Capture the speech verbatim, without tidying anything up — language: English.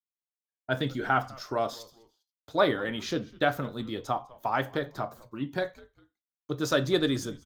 I think you have to trust player, and he should definitely be a top five pick, top three pick. But this idea that he's a